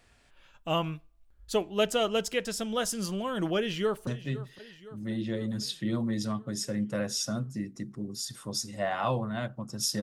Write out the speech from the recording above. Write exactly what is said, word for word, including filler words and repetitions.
Um, so let's uh, let's get to some lessons learned. What is your Sempre vejo aí nos filmes uma coisa que seria interessante, tipo, se fosse real, né? Acontecer